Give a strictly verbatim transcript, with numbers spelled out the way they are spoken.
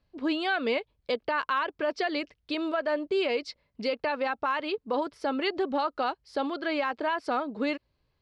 भुइयाँमे एकटा आर प्रचलित किंवदन्ती अछि जे एकटा व्यापारी बहुत समृद्ध भऽ कऽ समुद्र यात्रासँ घुरि